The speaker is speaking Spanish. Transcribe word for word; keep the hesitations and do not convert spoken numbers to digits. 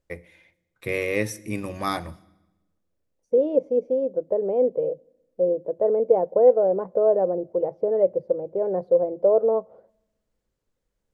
que es inhumano. Sí, sí, sí, totalmente. Eh, totalmente de acuerdo. Además, toda la manipulación a la que sometieron a sus entornos